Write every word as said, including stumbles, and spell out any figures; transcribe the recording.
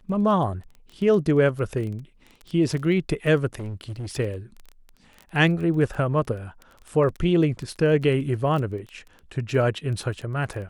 "Maman, he'll do everything. He has agreed to everything," Kitty said. Angry with her mother for appealing to Sergei Ivanovich to judge in such a matter.